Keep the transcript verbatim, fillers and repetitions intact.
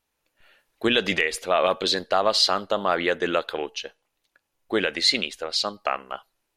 Quella di destra rappresentava Santa Maria della Croce, quella di sinistra Sant'Anna.